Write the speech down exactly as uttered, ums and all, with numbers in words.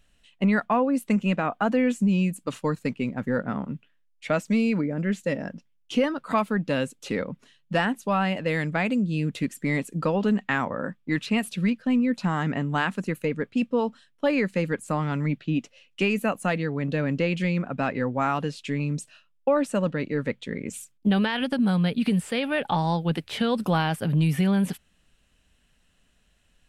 And you're always thinking about others' needs before thinking of your own. Trust me, we understand. Kim Crawford does too. That's why they're inviting you to experience Golden Hour, your chance to reclaim your time and laugh with your favorite people, play your favorite song on repeat, gaze outside your window and daydream about your wildest dreams, or celebrate your victories. No matter the moment, you can savor it all with a chilled glass of New Zealand's